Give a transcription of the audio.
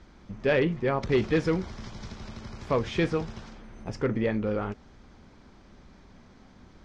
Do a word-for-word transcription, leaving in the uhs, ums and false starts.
Day, the R P Dizzle, Full Shizzle. That's got to be the end of the round.